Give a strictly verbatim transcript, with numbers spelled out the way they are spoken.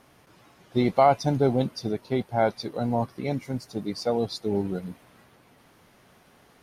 The bartender went to the keypad to unlock the entrance to the cellar storeroom.